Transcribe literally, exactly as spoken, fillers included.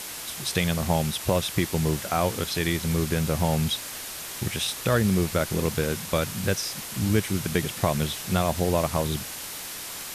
staying in their homes. Plus, people moved out of cities and moved into homes. We're just starting to move back a little bit, but that's literally the biggest problem. There's not a whole lot of houses